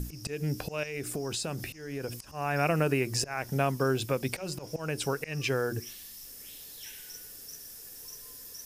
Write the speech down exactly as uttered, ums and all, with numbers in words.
he didn't play for some period of time. I don't know the exact numbers, but because the Hornets were injured,